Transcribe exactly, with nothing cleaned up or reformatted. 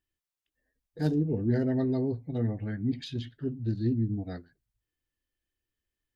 Carey volvió a grabar la voz para los remixes Club de David Morales.